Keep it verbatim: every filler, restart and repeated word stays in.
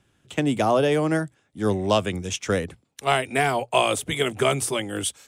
Kenny Golladay owner, you're loving this trade. All right, now, uh, speaking of gunslingers,